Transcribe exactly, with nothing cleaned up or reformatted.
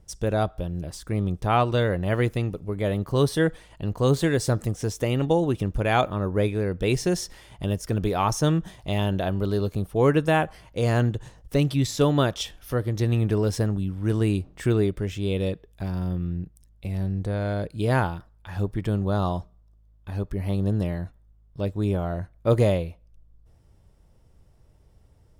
spit up and a screaming toddler and everything, but we're getting closer and closer to something sustainable we can put out on a regular basis, and it's going to be awesome, and I'm really looking forward to that. And thank you so much for continuing to listen. We really, truly appreciate it. Um, and uh, yeah, I hope you're doing well. I hope you're hanging in there like we are. Okay.